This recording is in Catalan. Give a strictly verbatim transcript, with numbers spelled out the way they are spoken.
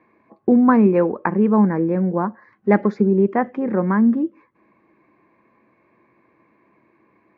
Un manlleu arriba a una llengua, la possibilitat que hi romangui